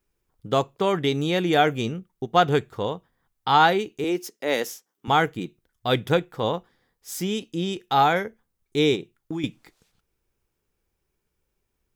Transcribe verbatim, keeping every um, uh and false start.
doctor Daniel Yergin, উপাধ্যক্ষ, I H S market, অধ্যক্ষ, চি ই আৰ এ week